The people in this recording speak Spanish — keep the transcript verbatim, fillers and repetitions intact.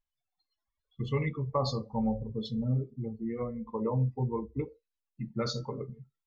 Sus únicos pasos como profesional los dio en Colón Fútbol Club y Plaza Colonia.